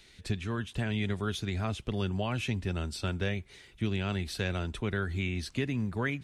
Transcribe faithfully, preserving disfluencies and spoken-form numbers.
to Georgetown University Hospital in Washington on Sunday. Giuliani said on Twitter he's getting great